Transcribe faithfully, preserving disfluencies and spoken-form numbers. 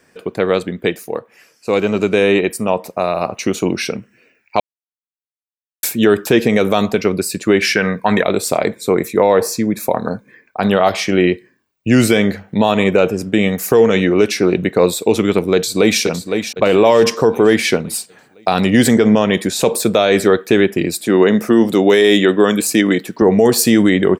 whatever has been paid for. So at the end of the day, it's not a true solution. If you're taking advantage of the situation on the other side, so if you are a seaweed farmer and you're actually using money that is being thrown at you literally because also because of legislation by large corporations, and you're using that money to subsidize your activities, to improve the way you're growing the seaweed, to grow more seaweed, or